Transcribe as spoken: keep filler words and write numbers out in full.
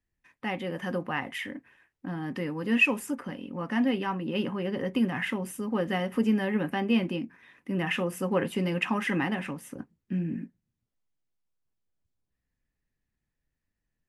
带这个他都不爱吃。嗯、对，我觉得寿司可以，我干脆要么也以后也给他订点儿寿司，或者在附近的日本饭店订订点儿寿司，或者去那个超市买点儿寿司。嗯。